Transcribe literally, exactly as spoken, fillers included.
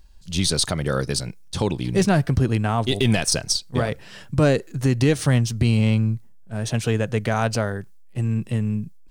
Jesus coming to earth isn't totally unique. It's not completely novel. In, in that sense. Yeah. Right. But the difference being uh, essentially that the gods are in, in